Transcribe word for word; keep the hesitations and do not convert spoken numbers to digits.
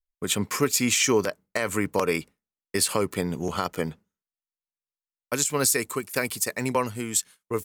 which I'm pretty sure that everybody is hoping will happen. I just want to say a quick thank you to anyone who's